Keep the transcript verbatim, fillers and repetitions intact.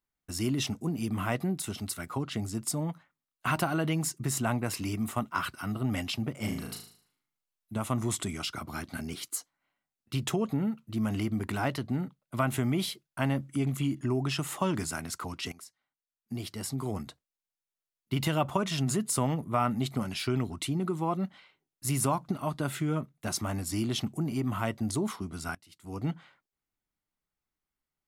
seelischen Unebenheiten zwischen zwei Coachingsitzungen hatte allerdings bislang das Leben von acht anderen Menschen beendet. Davon wusste Joschka Breitner nichts. Die Toten, die mein Leben begleiteten, waren für mich eine irgendwie logische Folge seines Coachings, nicht dessen Grund. Die therapeutischen Sitzungen waren nicht nur eine schöne Routine geworden, sie sorgten auch dafür, dass meine seelischen Unebenheiten so früh beseitigt wurden,